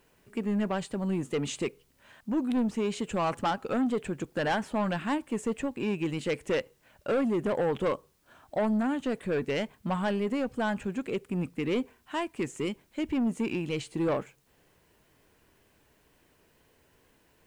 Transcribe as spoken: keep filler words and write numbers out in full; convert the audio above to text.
Green'e başlamalıyız demiştik. Bu gülümseyişi çoğaltmak önce çocuklara sonra herkese çok iyi gelecekti. Öyle de oldu. Onlarca köyde, mahallede yapılan çocuk etkinlikleri herkesi, hepimizi iyileştiriyor.